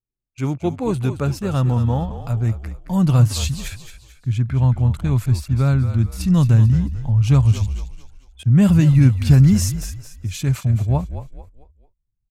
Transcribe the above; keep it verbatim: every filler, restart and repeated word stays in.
Je vous propose de passer un moment avec Andras Schiff, que j'ai pu rencontrer au festival de Tsinandali en Géorgie. Ce merveilleux pianiste et chef hongrois